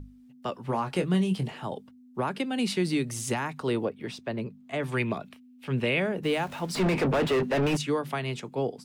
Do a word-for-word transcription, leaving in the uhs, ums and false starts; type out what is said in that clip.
But Rocket Money can help. Rocket Money shows you exactly what you're spending every month. From there, the app helps you make a budget that meets your financial goals.